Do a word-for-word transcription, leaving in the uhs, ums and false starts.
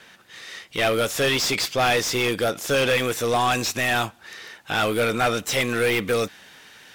Yeah, we've got thirty-six players here. We've got thirteen with the Lions now. Uh, we've got another ten rehabilitated.